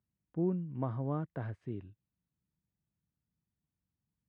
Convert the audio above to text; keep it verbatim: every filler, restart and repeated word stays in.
ᱯᱩᱱ ᱢᱟᱦᱣᱟ ᱛᱟᱦᱥᱤᱞ